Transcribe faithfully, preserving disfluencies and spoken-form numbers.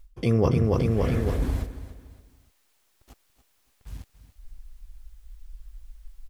英文，英文，英文，英文。